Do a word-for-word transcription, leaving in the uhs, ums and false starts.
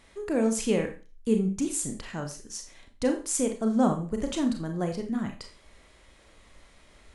Girls here in decent houses don't sit alone with a gentleman late at night.